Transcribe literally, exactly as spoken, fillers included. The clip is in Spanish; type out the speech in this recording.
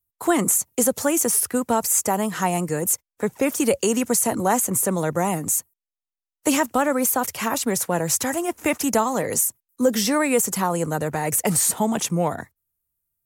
Quince is a place to scoop up stunning high-end goods for fifty to eighty percent less than similar brands. They have buttery soft cashmere sweaters starting at fifty dollars, luxurious Italian leather bags, and so much more.